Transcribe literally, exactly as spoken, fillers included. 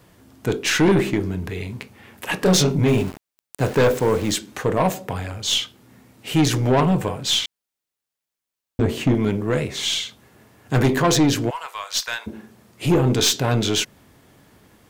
the true human being, that doesn't mean that therefore he's put off by us. He's one of us, the human race. And because he's one of us, then he understands us.